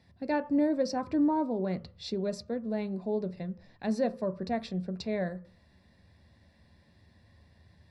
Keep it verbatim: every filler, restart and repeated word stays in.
I got nervous after Marvel went, she whispered, laying hold of him, as if for protection from terror.